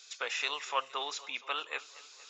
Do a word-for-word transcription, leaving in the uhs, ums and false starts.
special for those people if